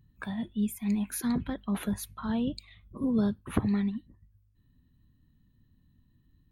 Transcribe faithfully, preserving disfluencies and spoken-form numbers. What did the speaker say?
Joker is an example of a spy who worked for money.